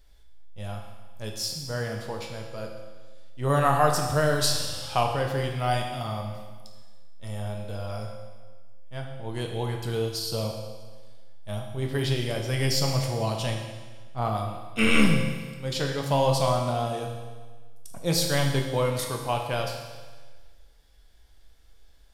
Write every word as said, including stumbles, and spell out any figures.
Yeah, it's very unfortunate, but you are in our hearts and prayers. I'll pray for you tonight, um, and uh, yeah, we'll get we'll get through this. So yeah, we appreciate you guys. Thank you guys so much for watching. Um, make sure to go follow us on uh, Instagram, Big Boy underscore podcast.